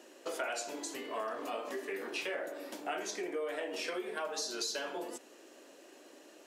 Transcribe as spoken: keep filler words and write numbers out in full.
Fasten to the arm of your favorite chair. I'm just going to go ahead and show you how this is assembled.